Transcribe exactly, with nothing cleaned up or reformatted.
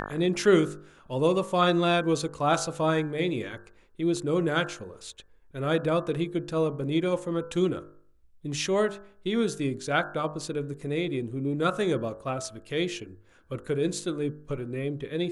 And in truth, although the fine lad was a classifying maniac, he was no naturalist, and I doubt that he could tell a bonito from a tuna. In short, he was the exact opposite of the Canadian, who knew nothing about classification, but could instantly put a name to anything